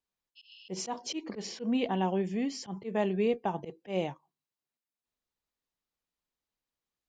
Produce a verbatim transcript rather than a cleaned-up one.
Les articles soumis à la revue sont évalués par des pairs.